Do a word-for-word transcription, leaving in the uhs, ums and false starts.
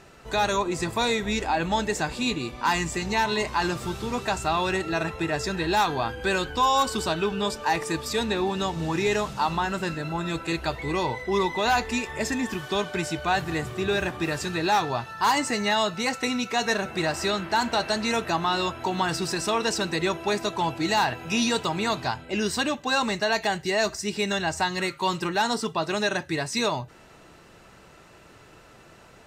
cargo y se fue a vivir al monte Sahiri a enseñarle a los futuros cazadores la respiración del agua, pero todos sus alumnos a excepción de uno murieron a manos del demonio que él capturó. Urokodaki es el instructor principal del estilo de respiración del agua. Ha enseñado diez técnicas de respiración tanto a Tanjiro Kamado como al sucesor de su anterior puesto como pilar, Giyo Tomioka. El usuario puede aumentar la cantidad de oxígeno en la sangre controlando su patrón de respiración.